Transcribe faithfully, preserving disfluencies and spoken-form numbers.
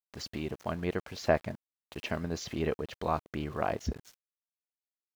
the speed of one meter per second, determine the speed at which block B rises.